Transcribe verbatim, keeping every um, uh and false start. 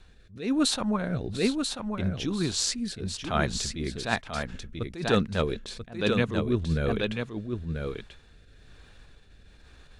They were somewhere else. They were somewhere in else. Julius Caesar's in time, Julius to be Caesar's exact. Time to be but exact. They don't know it, but and they, they never will know it, and they never will know it.